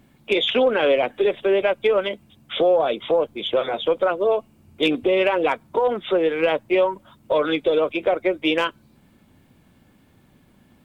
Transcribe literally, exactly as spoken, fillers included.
que es una de las tres federaciones, FOA y FOSTI son las otras dos, que integran la Confederación Ornitológica Argentina,